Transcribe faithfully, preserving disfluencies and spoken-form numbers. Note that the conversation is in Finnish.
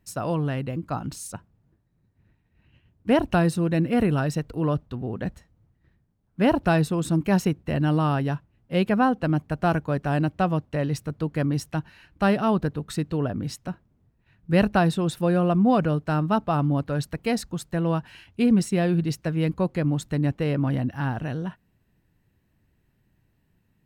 olleiden kanssa. Vertaisuuden erilaiset ulottuvuudet. Vertaisuus on käsitteenä laaja, eikä välttämättä tarkoita aina tavoitteellista tukemista tai autetuksi tulemista. Vertaisuus voi olla muodoltaan vapaamuotoista keskustelua ihmisiä yhdistävien kokemusten ja teemojen äärellä.